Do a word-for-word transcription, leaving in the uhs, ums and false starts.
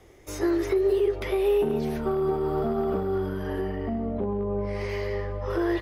Something you paid for.